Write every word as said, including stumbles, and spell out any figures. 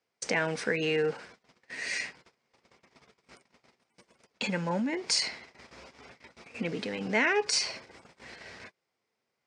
down for you in a moment. You're going to be doing that.